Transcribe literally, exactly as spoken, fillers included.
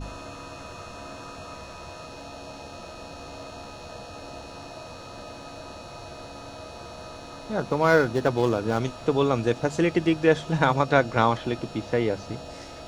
হ্যাঁ, তোমার যেটা বললা যে আমি তো বললাম যে ফ্যাসিলিটি দিক দিয়ে আসলে আমরা গ্রাম আসলে একটু পিছাই আছি।